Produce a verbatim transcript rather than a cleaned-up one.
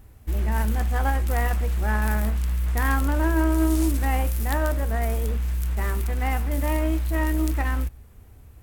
On the telegraphic wire, come along, make no delay, come from every nation, come